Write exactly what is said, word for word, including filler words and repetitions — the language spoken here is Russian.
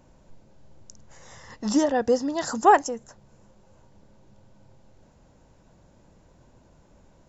вера без меня хватит